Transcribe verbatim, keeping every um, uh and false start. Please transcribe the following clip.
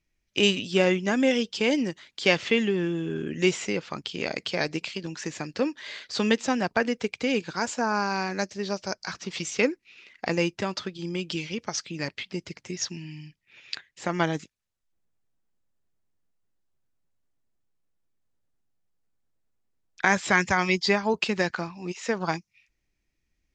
Et il y a une Américaine qui a fait le l'essai, enfin qui a, qui a décrit donc ses symptômes. Son médecin n'a pas détecté et grâce à l'intelligence ar- artificielle, elle a été entre guillemets guérie parce qu'il a pu détecter son sa maladie. Ah, c'est intermédiaire, ok, d'accord. Oui, c'est vrai.